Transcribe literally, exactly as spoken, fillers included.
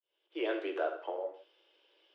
He envied that poem.